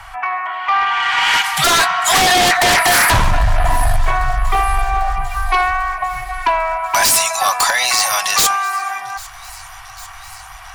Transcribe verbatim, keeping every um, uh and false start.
I see you going crazy on this one.